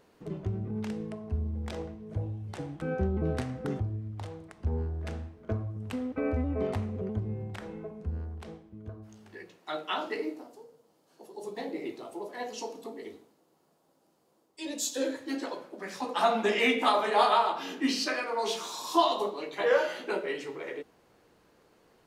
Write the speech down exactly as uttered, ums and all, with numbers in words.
Aan de eettafel? Of, of bij de eettafel? Of ergens op het toneel? In het stuk? Ja, ja, op mijn god, aan de eettafel, ja. Die scène was goddelijk, hè? Ja? Dat ben je zo blij.